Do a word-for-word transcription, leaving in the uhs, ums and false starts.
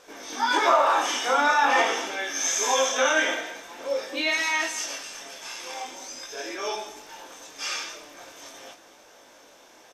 Yes. Steady, go.